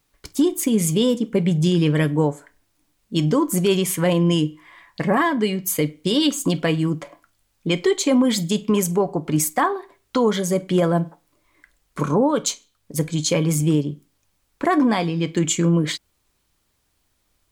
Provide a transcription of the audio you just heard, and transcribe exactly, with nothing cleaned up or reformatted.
Птицы и звери победили врагов. Идут звери с войны, радуются, песни поют. Летучая мышь с детьми сбоку пристала, тоже запела. «Прочь!» – закричали звери. Прогнали летучую мышь.